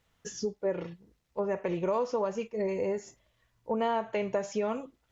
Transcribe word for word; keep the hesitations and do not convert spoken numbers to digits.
súper, o sea, peligroso o así, que es una tentación